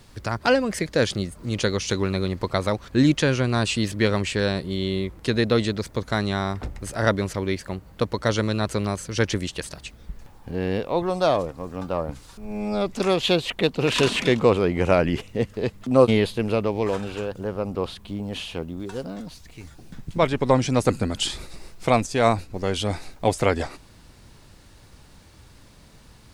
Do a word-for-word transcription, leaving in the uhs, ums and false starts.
Ale Meksyk też nic, niczego szczególnego nie pokazał. Liczę, że nasi zbiorą się i kiedy dojdzie do spotkania z Arabią Saudyjską, to pokażemy, na co nas rzeczywiście stać. Yy, oglądałem, oglądałem. No troszeczkę, troszeczkę gorzej grali. No nie jestem zadowolony, że Lewandowski nie strzelił jedenastki. Bardziej podoba mi się następny mecz. Francja, bodajże Australia.